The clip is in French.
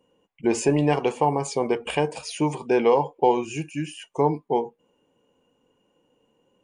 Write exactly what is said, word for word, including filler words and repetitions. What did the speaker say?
Le séminaire de formation des prêtres s'ouvre dès lors aux hutus comme aux